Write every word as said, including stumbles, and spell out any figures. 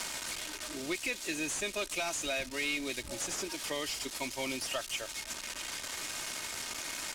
Wicket is a simple class library with a consistent approach to component structure.